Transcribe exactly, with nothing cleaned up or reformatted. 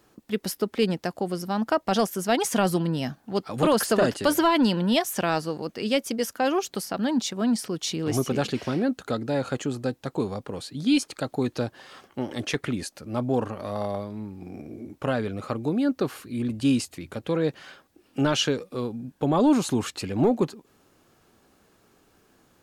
при поступлении такого звонка, пожалуйста, звони сразу мне. Вот а просто вот, кстати, вот позвони мне сразу, вот, и я тебе скажу, что со мной ничего не случилось. Мы подошли к моменту, когда я хочу задать такой вопрос. Есть какой-то чек-лист, набор э, правильных аргументов или действий, которые наши э, помоложе слушатели могут